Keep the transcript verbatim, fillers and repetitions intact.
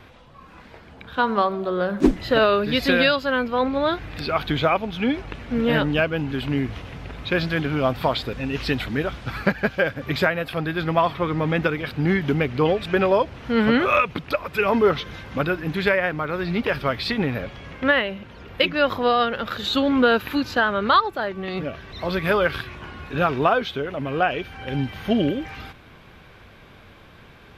Gaan wandelen. Zo, Jut en Jules zijn aan het wandelen. Het is acht uur 's avonds nu. Ja. En jij bent dus nu zesentwintig uur aan het vasten. En ik sinds vanmiddag. Ik zei net van, dit is normaal gesproken het moment dat ik echt nu de McDonald's binnenloop. Mm-hmm. Van, uh, patat en hamburgers. Maar dat, en toen zei hij, maar dat is niet echt waar ik zin in heb. Nee, ik, ik wil gewoon een gezonde, voedzame maaltijd nu. Ja, als ik heel erg ja, luister naar mijn lijf en voel...